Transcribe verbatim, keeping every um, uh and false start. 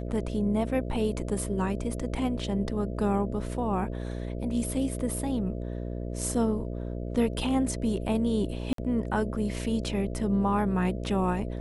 that he never paid the slightest attention to a girl before, and he says the same. So there can't be any hidden ugly feature to mar my joy.